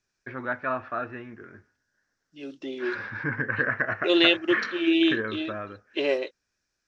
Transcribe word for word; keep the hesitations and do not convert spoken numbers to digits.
jogar aquela fase ainda, né? Meu Deus. Eu lembro que eu, é,